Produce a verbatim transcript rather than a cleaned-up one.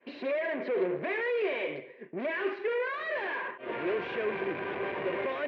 Share until the very end. Meowsterata! We'll show you the fun.